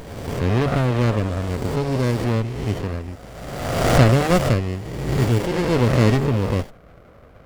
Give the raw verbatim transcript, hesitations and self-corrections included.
رفقا و معنادتا بودرگان میشنوید. سلام و سلام. اجازه بده با تعریف مقام